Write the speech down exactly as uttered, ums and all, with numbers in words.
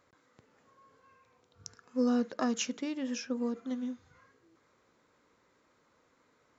влад а четыре с животными